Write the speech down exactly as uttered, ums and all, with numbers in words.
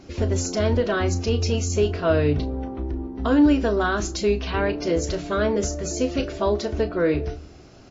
for the standardized D T C code. Only the last two characters define the specific fault of the group.